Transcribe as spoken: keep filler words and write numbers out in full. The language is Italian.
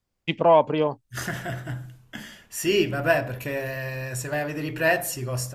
Sì, proprio. Sì, vabbè, perché se vai a vedere i prezzi costa